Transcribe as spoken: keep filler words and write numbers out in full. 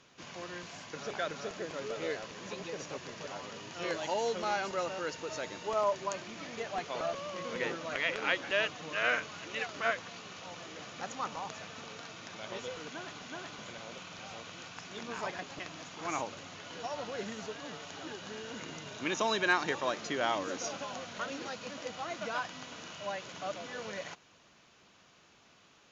Reporters. Uh, God, I'm so paranoid about here. Here, here like hold my umbrella stuff. for a split second. Well, like you can get like. Uh, okay. Like, okay. I that. Uh, I need it back. That's my boss. Can I hold it? Nice, nice. Can I hold it? He was like, I can't miss. You want to hold it? Probably. He was like, oh, dude. I mean, it's only been out here for like two hours. I mean, like if, if I got like up here when it.